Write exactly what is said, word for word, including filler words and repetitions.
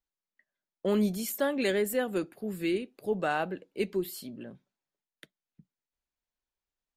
On y distingue les réserves prouvées, probables et possibles.